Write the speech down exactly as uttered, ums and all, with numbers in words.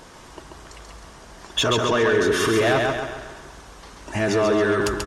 Shuttle Player is a free app, has all your